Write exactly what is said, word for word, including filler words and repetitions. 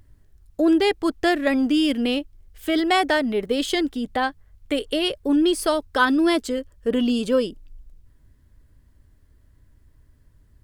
उं'दे पुत्तर रणधीर ने फिल्मै दा निर्देशन कीता ते एह् उन्नी सौ कानुए च रिलीज होई।